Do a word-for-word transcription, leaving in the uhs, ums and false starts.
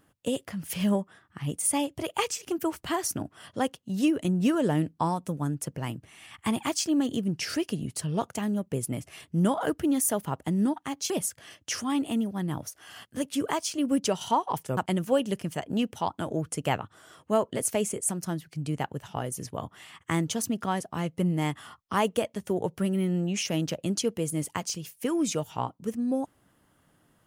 it can feel, I hate to say it, but it actually can feel personal, like you and you alone are the one to blame. And it actually may even trigger you to lock down your business, not open yourself up and not at risk trying anyone else. Like you actually would your heart after and avoid looking for that new partner altogether. Well, let's face it, sometimes we can do that with hires as well. And trust me, guys, I've been there. I get the thought of bringing in a new stranger into your business actually fills your heart with more